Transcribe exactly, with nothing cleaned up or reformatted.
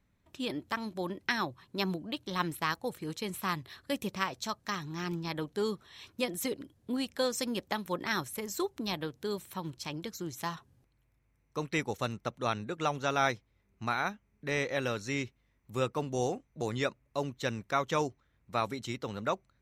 hiện tăng vốn ảo nhằm mục đích làm giá cổ phiếu trên sàn, gây thiệt hại cho cả ngàn nhà đầu tư. Nhận diện nguy cơ doanh nghiệp tăng vốn ảo sẽ giúp nhà đầu tư phòng tránh được rủi ro. Công ty cổ phần Tập đoàn Đức Long Gia Lai, mã đê lờ giê, vừa công bố bổ nhiệm ông Trần Cao Châu vào vị trí tổng giám đốc